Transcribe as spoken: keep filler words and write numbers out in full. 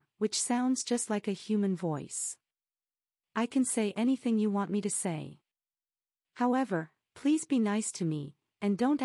which sounds just like a human voice. I can say anything you want me to say. However, please be nice to me, and don't